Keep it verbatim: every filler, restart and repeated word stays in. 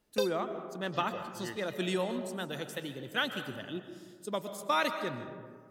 tror jag, som en back som spelar för Lyon, som ändå är högsta ligan i Frankrike väl, som har fått sparken